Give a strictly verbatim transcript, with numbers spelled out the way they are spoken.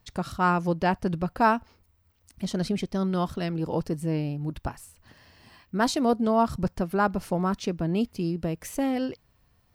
יש ככה עבודת הדבקה, יש אנשים שיותר נוח להם לראות את זה מודפס. מה שמאוד נוח בטבלה בפורמט שבניתי באקסל,